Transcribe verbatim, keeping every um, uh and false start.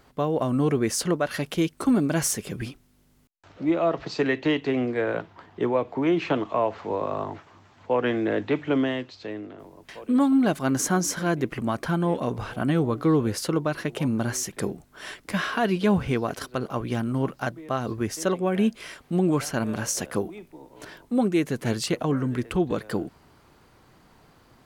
پاو او نورو ویستلو برخه کې کوم مرسته کوي؟ We are facilitating uh, evacuation of uh, foreign diplomats and موږ له افغانستان څخه ډیپلوماټانو او بهرنیو وګړو ویستلو برخه کې مرسته کوو. که هر یو هیواد خپل او یا نور اتباع ویستل غواړي موږ ورسره مرسته کوو. موږ دې ته ترجیح او لومړیتوب ورکوو.